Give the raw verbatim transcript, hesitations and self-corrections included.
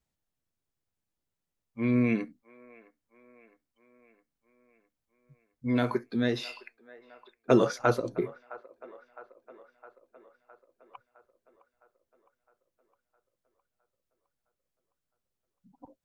امم انا كنت ماشي. خلاص حصل خير.